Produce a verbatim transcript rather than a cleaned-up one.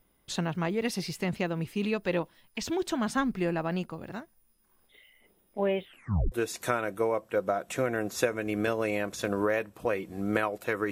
personas mayores, asistencia a domicilio, pero es mucho más amplio el abanico, ¿verdad? Pues just kind of go up to about two hundred seventy milliamps in red plate and melt every